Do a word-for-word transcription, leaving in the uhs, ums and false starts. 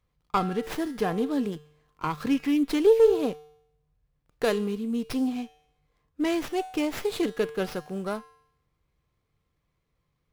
امرتسر جانے والی آخری ٹرین چلی گئی ہے۔ کل میری میٹنگ ہے، میں اس میں کیسے شرکت کر سکوں گا؟